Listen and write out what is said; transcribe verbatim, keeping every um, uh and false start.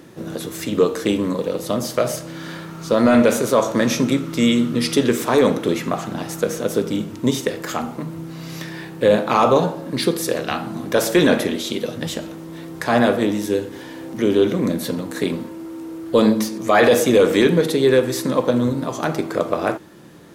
also Fieber kriegen oder sonst was, sondern dass es auch Menschen gibt, die eine stille Feihung durchmachen, heißt das, also die nicht erkranken, äh, aber einen Schutz erlangen. Und das will natürlich jeder, nicht? Keiner will diese blöde Lungenentzündung kriegen. Und weil das jeder will, möchte jeder wissen, ob er nun auch Antikörper hat.